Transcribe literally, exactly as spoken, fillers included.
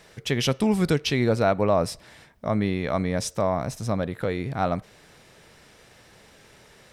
És a túlfűtöttség igazából az, ami, ami ezt, a, ezt az amerikai állam